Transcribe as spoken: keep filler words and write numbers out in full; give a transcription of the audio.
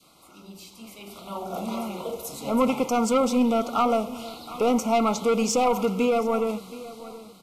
initiatief heeft genomen om dat weer op te zetten. En moet ik het dan zo zien dat alle Bentheimers door diezelfde beer worden